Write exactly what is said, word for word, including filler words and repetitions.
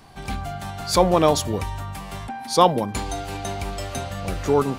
Someone else would. Someone like Jordan